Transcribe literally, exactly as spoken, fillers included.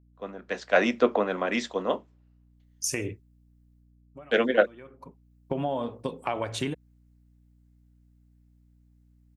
con el pescadito, con el marisco, ¿no? Sí. Bueno, Pero mira, cuando yo co- como to- aguachile,